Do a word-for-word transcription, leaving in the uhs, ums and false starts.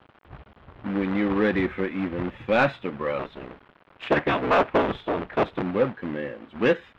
When you're ready for even faster browsing, check out my post on custom web commands with